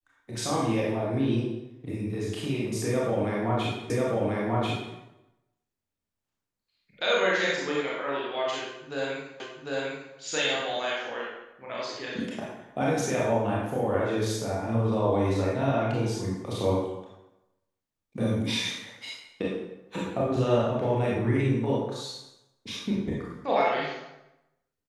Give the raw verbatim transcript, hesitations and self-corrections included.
insomniac like me, and as a kid would stay up all night watching. I had a better chance of waking up early to watch it than than staying up all night for it when I was a kid. I didn't stay up all night for it. I just uh, I was always like, ah, I can't sleep. So then I was uh, up all night reading books. A lot of me.